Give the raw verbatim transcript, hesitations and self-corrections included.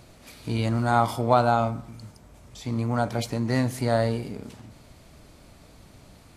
y en una jugada sin ninguna trascendencia y